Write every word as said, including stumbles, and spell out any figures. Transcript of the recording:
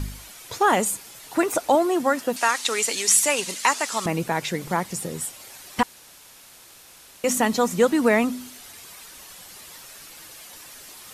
Plus, Quince only works with factories that use safe and ethical manufacturing practices. Essentials you'll be wearing